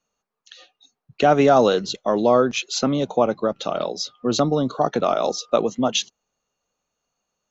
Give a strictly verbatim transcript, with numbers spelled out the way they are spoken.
Gavialids are large, semi-aquatic reptiles, resembling crocodiles but with much thicker skin.